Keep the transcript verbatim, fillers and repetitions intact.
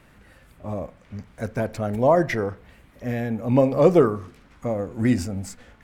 uh, at that time larger, and among other uh, reasons,